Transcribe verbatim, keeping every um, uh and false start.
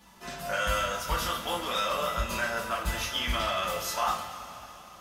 Společnost Blondwell na dnešním svátku